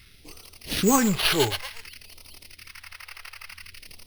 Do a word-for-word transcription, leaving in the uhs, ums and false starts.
Słońcu!